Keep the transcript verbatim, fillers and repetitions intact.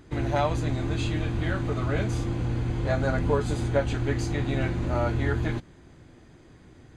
Housing in this unit here for the rinse, and then of course this has got your big skid unit uh, here.